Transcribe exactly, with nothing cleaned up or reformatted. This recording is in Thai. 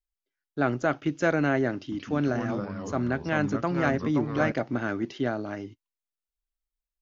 หลังจากพิจารณาอย่างถี่ถ้วนแล้วสำนักงานจะต้องย้ายไปอยู่ใกล้กับมหาวิทยาลัย